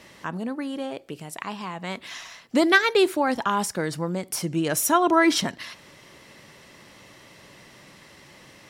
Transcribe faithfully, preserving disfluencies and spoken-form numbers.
I'm going to read it because I haven't. The ninety-fourth Oscars were meant to be a celebration